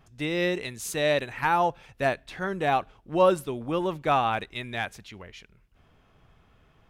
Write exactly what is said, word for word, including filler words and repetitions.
did and said and how that turned out was the will of God in that situation.